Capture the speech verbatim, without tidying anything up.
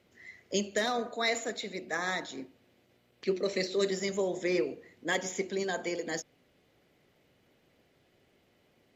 Então, com essa atividade que o professor desenvolveu na disciplina dele, na